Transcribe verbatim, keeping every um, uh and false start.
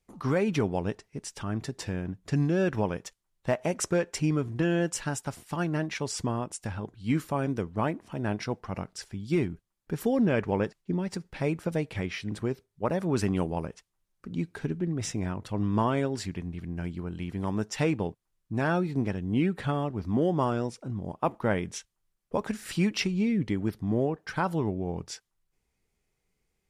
grade your wallet, it's time to turn to NerdWallet. Their expert team of nerds has the financial smarts to help you find the right financial products for you. Before NerdWallet, you might have paid for vacations with whatever was in your wallet, but you could have been missing out on miles you didn't even know you were leaving on the table. Now you can get a new card with more miles and more upgrades. What could future you do with more travel rewards?